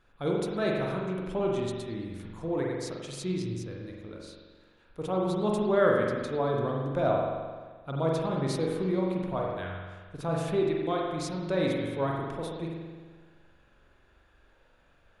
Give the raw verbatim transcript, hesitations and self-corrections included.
I ought to make a hundred apologies to you for calling at such a season, said Nicholas, but I was not aware of it until I had rung the bell, and my time is so fully occupied now that I feared it might be some days before I could possibly...